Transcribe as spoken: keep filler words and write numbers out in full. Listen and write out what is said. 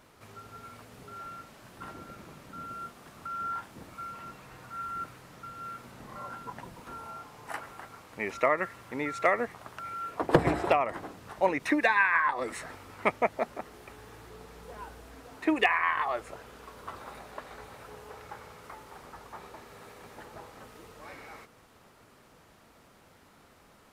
Need a starter? You need a starter? Need a starter. Only two dollars. Two dollars.